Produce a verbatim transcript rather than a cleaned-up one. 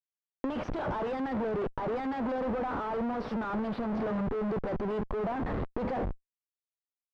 Next Haryana glory, Haryana glory కూడా almost nominations లో ఉంటుంది ప్రతి వీక్ కూడా. ఇక